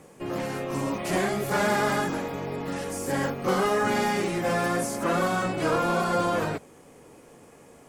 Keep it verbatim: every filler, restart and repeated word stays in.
Who can fathom, separate us from your